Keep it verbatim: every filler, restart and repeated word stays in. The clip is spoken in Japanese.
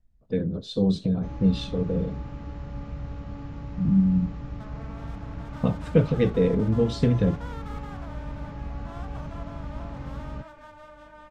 っていうのが正直な印象で、うん、まあ、負荷かけて運動してみたい